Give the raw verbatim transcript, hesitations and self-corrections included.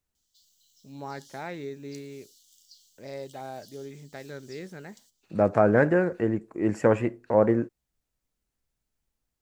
O Muay Thai, ele é da, de origem tailandesa, né? Da Tailândia, ele, ele se orgi- ori-